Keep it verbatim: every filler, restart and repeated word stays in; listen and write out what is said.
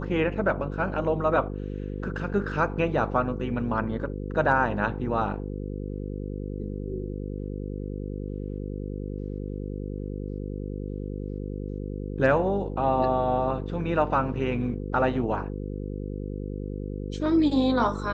เคนะถ้าแบบบางครั้งอารมณ์เราแบบคึกคักคึกคักเงี้ยอยากฟังดนตรีมันๆเงี้ยก็ก็ได้นะพี่ว่าอืมแล้วเอ่อช่วงนี้เราฟังเพลงอะไรอยู่อ่ะช่วงนี้เหรอคะ